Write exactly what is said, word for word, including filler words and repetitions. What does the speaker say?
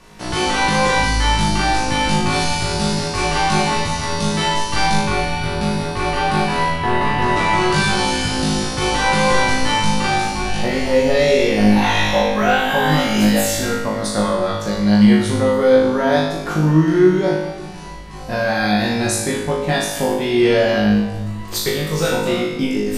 Hei, hei, hei! Välkommen, hjärtligt välkommen ska vara till en ny episode av Red Crew. Uh, en spillpodcast for de, uh, spillinteresserte. For de,